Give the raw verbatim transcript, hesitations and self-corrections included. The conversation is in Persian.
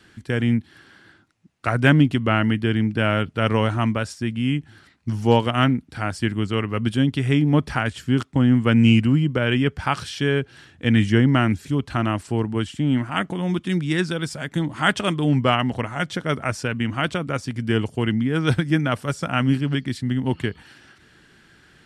ترین قدمی که برمی‌داریم در در راه همبستگی واقعا تاثیرگذاره و به جای اینکه هی ما تشویق کنیم و نیرویی برای پخش انرژی منفی و تنفر باشیم، هر کدوم بتونیم یه ذره سعی کنیم هر چقدر به اون برمیخوره، هر چقدر عصبیم، هر چقدر دستی که دل خوریم، یه ذره یه نفس عمیقی بکشیم، بگیم اوکی